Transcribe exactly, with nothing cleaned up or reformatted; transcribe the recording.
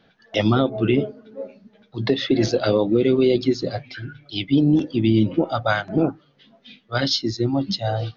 Aimable udafiriza abagore we yagize ati “Ibi ni ibintu abantu bashyizemo cyane